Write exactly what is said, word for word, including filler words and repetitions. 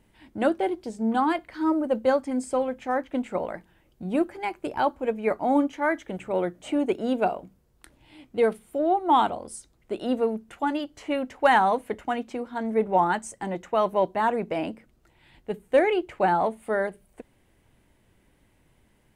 Note that it does not come with a built-in solar charge controller. You connect the output of your own charge controller to the Evo. There are four models, the Evo twenty-two twelve for twenty-two hundred watts and a twelve volt battery bank, the thirty twelve for